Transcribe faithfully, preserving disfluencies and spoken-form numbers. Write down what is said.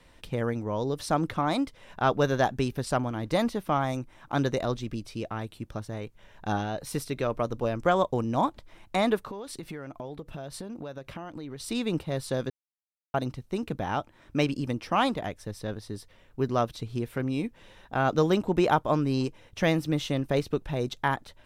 caring role of some kind, uh, whether that be for someone identifying under the L G B T I Q plus A uh, sister, girl, brother, boy umbrella or not. And of course, if you're an older person, whether currently receiving care services, starting to think about, maybe even trying to access services, we'd love to hear from you. Uh, the link will be up on the Transmission Facebook page at